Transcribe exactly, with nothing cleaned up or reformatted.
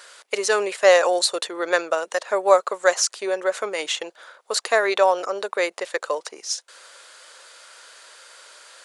It is only fair also to remember that her work of rescue and reformation was carried on under great difficulties.